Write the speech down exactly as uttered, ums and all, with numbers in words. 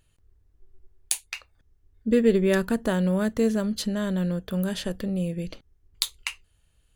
bibiri byakataano waatezamu kinaana nootunga ashatu n'eibiri.